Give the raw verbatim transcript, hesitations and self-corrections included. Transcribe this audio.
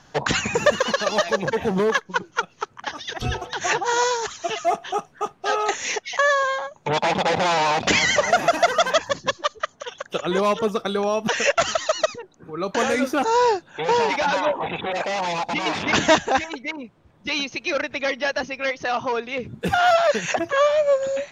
Sa kaliwa pa, sa kaliwa pa. Wala pa na isa. Jay, Jay, Jay, security guard yata si Clark sa Holy.